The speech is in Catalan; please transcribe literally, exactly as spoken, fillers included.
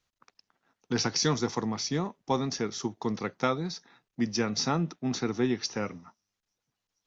Les accions de formació poden ser subcontractades mitjançant un servei extern.